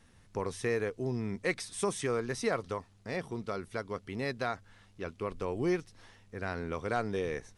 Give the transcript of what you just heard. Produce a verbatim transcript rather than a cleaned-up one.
por ser un ex socio del Desierto, ¿eh? junto al Flaco Spinetta y al Tuerto Wirtz, eran los grandes